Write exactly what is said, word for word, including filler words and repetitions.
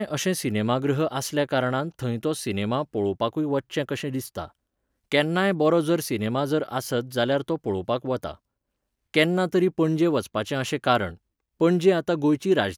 अशें सिनेमागृह आसल्या कारणान थंय तो सिनेमा पळोवपाकूय वचचें कशें दिसता. केन्नाय बरो जर सिनेमा जर आसत जाल्यार तो पळोवपाक वता. केन्ना तरी पणजे वचपाचें अशें कारण, पणजे आतां गोंयची राज